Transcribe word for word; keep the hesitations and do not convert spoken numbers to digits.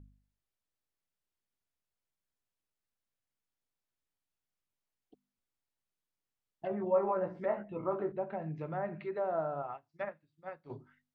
ايوه ايوه، انا سمعت الراجل ده كان زمان كده، سمعت سمعته.